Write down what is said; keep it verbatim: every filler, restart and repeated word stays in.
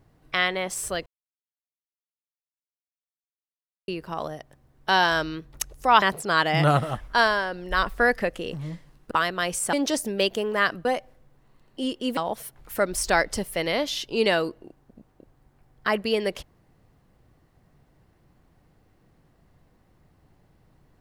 anise, like, what do you call it? Um, frost. That's not it. No. Um, not for a cookie. Mm-hmm. By myself. And just making that, but e- even from start to finish, you know, I'd be in the